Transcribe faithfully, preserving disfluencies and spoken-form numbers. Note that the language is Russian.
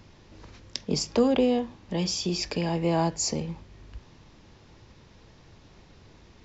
история российской авиации